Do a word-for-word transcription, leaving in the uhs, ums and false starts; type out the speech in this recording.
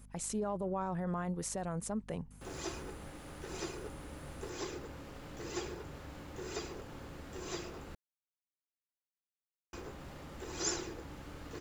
I see all the while her mind was set on something.